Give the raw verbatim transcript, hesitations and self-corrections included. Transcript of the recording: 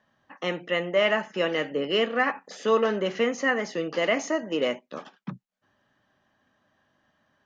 emprender acciones de guerra solo en defensa de sus intereses directos.